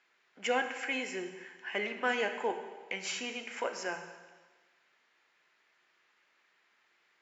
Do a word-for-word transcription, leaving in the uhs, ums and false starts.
John Frizel, Halima Yacob, and Shirin Fotza.